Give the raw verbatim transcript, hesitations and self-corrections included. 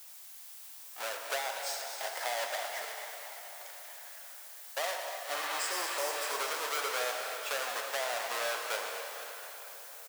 Now that's a car battery. Well, and you see folks with a little bit of a chamber fan here, but